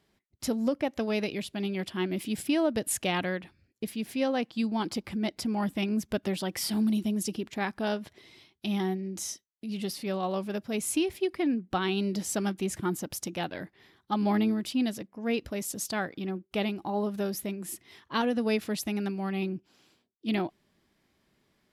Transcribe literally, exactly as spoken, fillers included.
to look at the way that you're spending your time. If you feel a bit scattered, if you feel like you want to commit to more things, but there's like so many things to keep track of and you just feel all over the place, see if you can bind some of these concepts together. A morning routine is a great place to start, you know, getting all of those things out of the way first thing in the morning. You know,